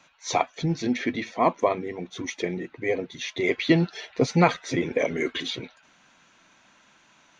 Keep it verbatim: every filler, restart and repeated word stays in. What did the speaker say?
Zapfen sind für die Farbwahrnehmung zuständig, während die Stäbchen das Nachtsehen ermöglichen.